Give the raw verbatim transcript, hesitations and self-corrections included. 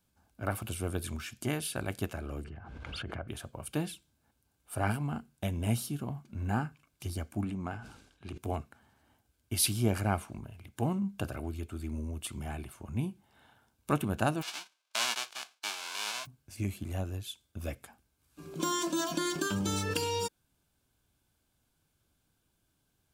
γράφοντας βέβαια τις μουσικές αλλά και τα λόγια σε κάποιες από αυτές. Φράγμα, ενέχειρο, να και για πούλημα λοιπόν. Εισηγεία γράφουμε λοιπόν τα τραγούδια του Δήμου Μούτσι με άλλη φωνή. Πρώτη μετάδοση δύο χιλιάδες δέκα.